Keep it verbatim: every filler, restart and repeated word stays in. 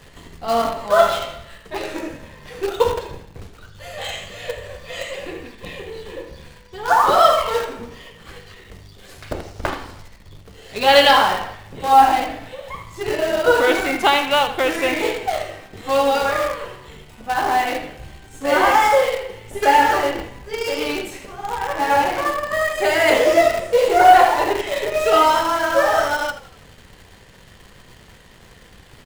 Oh, watch. I got it on. One, two. Kirsten, time's up, Kirsten. Three, four, five, six, seven, eight, nine, ten, eleven, twelve.